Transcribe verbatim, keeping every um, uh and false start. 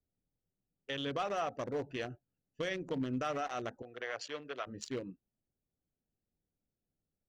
Elevada a parroquia, fue encomendada a la Congregación de la Misión.